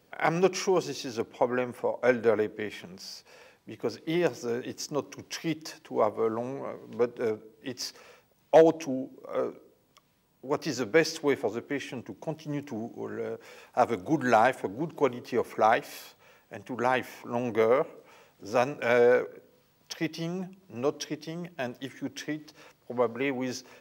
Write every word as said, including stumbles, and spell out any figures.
I'm not sure this is a problem for elderly patients, because here the, it's not to treat to have a long, uh, but uh, it's how to, uh, what is the best way for the patient to continue to uh, have a good life, a good quality of life, and to live longer than uh, treating, not treating, and if you treat, probably with